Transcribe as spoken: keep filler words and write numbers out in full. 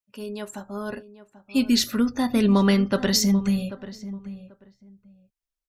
pequeño favor y disfruta del momento presente.